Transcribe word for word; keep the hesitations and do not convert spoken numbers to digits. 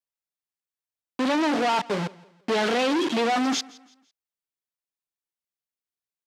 Era molt guapo, i el rei li va mostrar